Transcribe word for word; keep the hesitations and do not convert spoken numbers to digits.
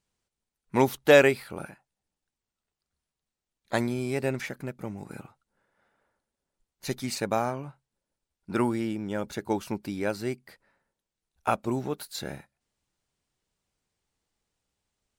Mluvte rychle. Ani jeden však nepromluvil. Třetí se bál, druhý měl překousnutý jazyk a průvodce